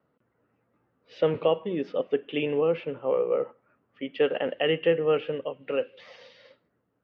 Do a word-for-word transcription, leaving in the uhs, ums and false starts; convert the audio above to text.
Some copies of the clean version, however, feature an edited version of Drips.